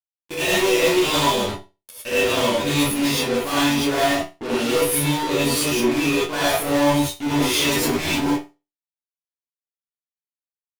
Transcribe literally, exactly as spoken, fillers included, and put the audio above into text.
Any, any, um, and, um, any information to find you at, or to look for you in social media platforms, you want to share to people.